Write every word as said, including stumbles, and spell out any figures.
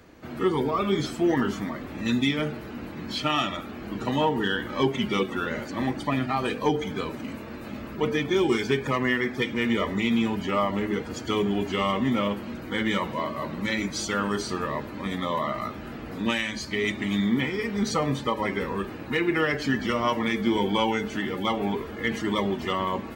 There's a lot of these foreigners from like India and China who come over here and okie doke your ass. I'm gonna explain how they okie doke you. What they do is they come here, they take maybe a menial job, maybe a custodial job, you know, maybe a, a, a maid service or a, you know, a landscaping. They do some stuff like that, or maybe they're at your job and they do a low entry, a level entry level job.